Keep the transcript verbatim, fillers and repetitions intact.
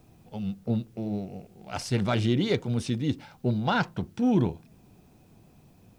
um, um, um, a selvageria, como se diz, o mato puro.